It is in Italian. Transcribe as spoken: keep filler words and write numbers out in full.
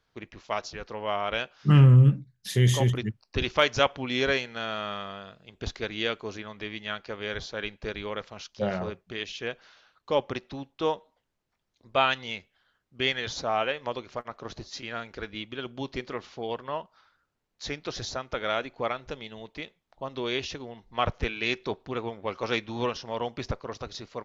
quelli più facili da trovare, Mm, sì, sì, compri, sì. te li fai già pulire in, eh, in pescheria, così non devi neanche avere, sai, l'interiore fa schifo del Chiaro. pesce, copri tutto, bagni bene il sale in modo che fa una crosticina incredibile, lo butti dentro il forno, centosessanta gradi, quaranta minuti, quando esce con un martelletto oppure con qualcosa di duro, insomma rompi sta crosta che si forma